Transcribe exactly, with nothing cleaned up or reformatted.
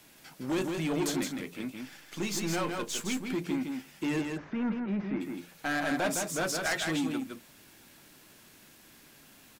With the alternate picking, please note that sweep picking is, seems easy, and that's, that's actually the